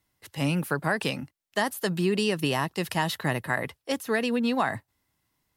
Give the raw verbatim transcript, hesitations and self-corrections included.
paying for parking. That's the beauty of the Active Cash credit card. It's ready when you are.